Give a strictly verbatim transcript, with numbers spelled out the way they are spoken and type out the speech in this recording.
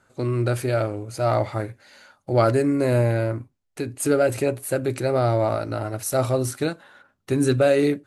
تكون دافية أو ساقعة أو حاجة. وبعدين آه، ت- تسيبها بقى كده تتسبك كده مع مع نفسها خالص كده. تنزل بقى إيه